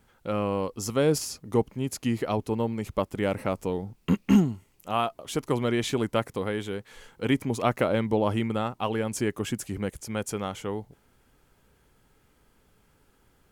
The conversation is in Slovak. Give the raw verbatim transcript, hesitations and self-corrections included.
Zväz goptnických autonómnych patriarchátov. A všetko sme riešili takto, hej, že Rytmus á ká em bola hymna Aliancie košických mecenášov.